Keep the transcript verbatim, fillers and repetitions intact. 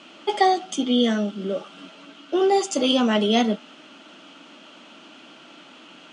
De cada triángulo, una estrella amarilla representa